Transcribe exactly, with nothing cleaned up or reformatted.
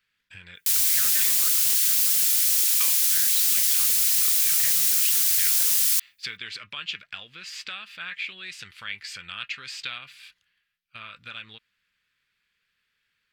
And it apparently... Is there more cool stuff on that thing? Oh, there's like tons of stuff. Yeah. Okay, I'm going to go check yeah. this out. So there's a bunch of Elvis stuff, actually. Some Frank Sinatra stuff uh, that I'm looking